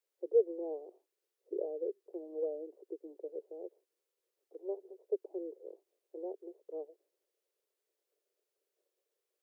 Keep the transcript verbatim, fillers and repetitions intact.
"I did more," she added, turning away and speaking to herself. "But not Mister Pendrell, and not Miss Garth."